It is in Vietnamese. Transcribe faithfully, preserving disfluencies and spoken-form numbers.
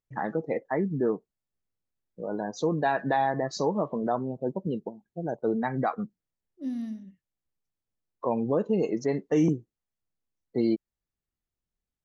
Hải có thể thấy được gọi là số đa đa đa số hơn phần đông nha, theo góc nhìn của Hải đó là từ năng động. Ừ. Còn với thế hệ Gen Y thì